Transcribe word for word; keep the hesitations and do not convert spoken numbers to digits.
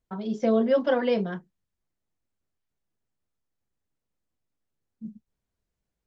y se volvió un problema.